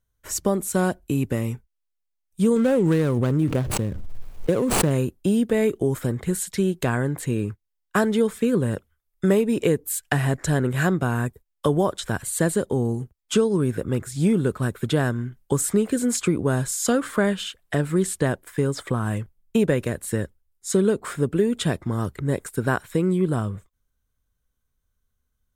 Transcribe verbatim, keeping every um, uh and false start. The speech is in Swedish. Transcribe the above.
Sponsor eBay. You'll know real when you get it. It'll say eBay Authenticity Guarantee. And you'll feel it. Maybe it's a head-turning handbag, a watch that says it all, jewelry that makes you look like the gem, or sneakers and streetwear so fresh every step feels fly. eBay gets it. So look for the blue check mark next to that thing you love.